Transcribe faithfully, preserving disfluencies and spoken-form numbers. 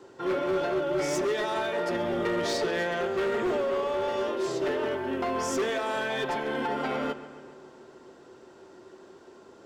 Say I do share the ocean. Say I do.